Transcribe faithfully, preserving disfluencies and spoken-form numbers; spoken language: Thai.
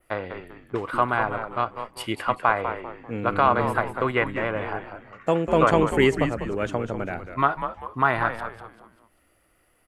เออดูดเข้ามาแล้วก็ฉีดเข้าไปแล้วก็เอาไปใส่ตู้เย็นได้เลยครับต้องต้องช่องฟรีซป่ะครับหรือว่าช่องธรรมดาไม่ไม่ครับ